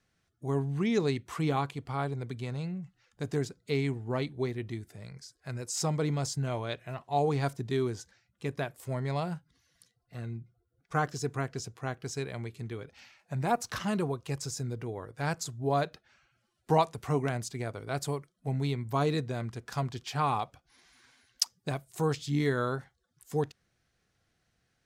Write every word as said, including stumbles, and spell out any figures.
we're really preoccupied in the beginning that there's a right way to do things and that somebody must know it. And all we have to do is get that formula and practice it, practice it, practice it, and we can do it. And that's kind of what gets us in the door. That's what brought the programs together. That's what, when we invited them to come to CHOP that first year, fourteen